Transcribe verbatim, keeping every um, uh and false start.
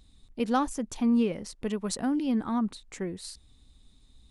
It lasted ten years, but it was only an armed truce.